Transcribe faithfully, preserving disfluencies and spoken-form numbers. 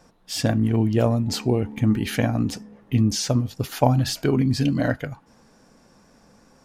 Samuel Yellin's work can be found in some of the finest buildings in America.